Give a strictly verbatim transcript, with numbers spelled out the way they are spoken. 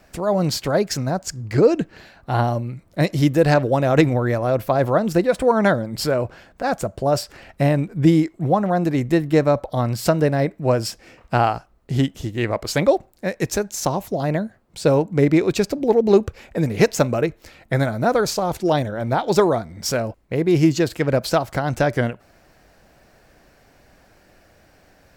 throwing strikes, and that's good. Um, he did have one outing where he allowed five runs. They just weren't earned, so that's a plus. And the one run that he did give up on Sunday night was uh, he, he gave up a single. It said soft liner, so maybe it was just a little bloop, and then he hit somebody, and then another soft liner, and that was a run. So maybe he's just giving up soft contact, and it